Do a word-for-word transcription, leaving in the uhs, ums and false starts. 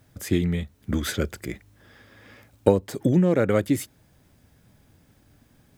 s jejími důsledky. Od února dva tisíce